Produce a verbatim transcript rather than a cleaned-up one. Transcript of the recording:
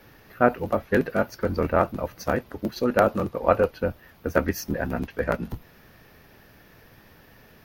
Grad Oberfeldarzt können Soldaten auf Zeit, Berufssoldaten und beorderte Reservisten ernannt werden.